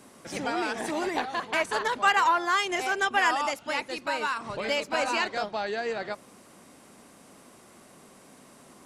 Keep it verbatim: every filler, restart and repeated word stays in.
Zuli, eso no es para online, eso no es para no, después, de aquí después, para abajo. Después, ¿cierto? De acá para allá y de acá.